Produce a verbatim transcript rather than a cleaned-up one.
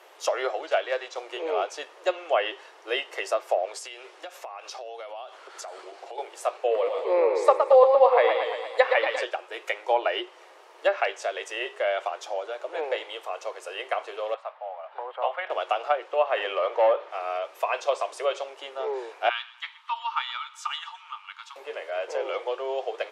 最好就係呢一啲中堅嘅話，即係、嗯、因為你其實防線一犯錯嘅話，就好容易失波啦。嗯、失波都係一係就人哋勁過你，一係就係你自己嘅犯錯啫。咁你避免犯錯，其實已經減少咗好多失波㗎啦。冇錯。鄧飛同埋鄧克亦都係兩個誒、呃、犯錯甚少嘅中堅啦。誒、嗯，亦、呃、都係有制空能力嘅中堅嚟嘅，即係兩個都好頂。